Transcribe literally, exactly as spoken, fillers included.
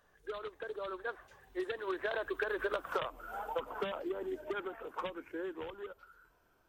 جاءوا ترجع لهم نفس إذن وزارة تكرس الأقصى أقصى يعني كافة أصحاب الشهيد وعليا